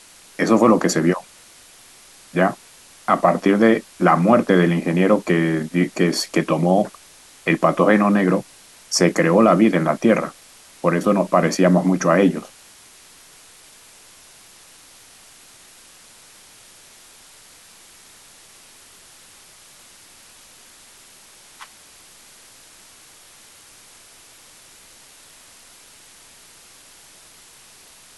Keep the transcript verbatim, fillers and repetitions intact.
Eso fue lo que se vio, ¿ya? A partir de la muerte del ingeniero que, que, que tomó el patógeno negro, se creó la vida en la Tierra. Por eso nos parecíamos mucho a ellos.